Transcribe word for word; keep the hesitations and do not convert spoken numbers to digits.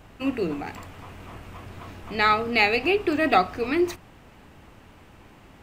New toolbar. Now navigate to the Documents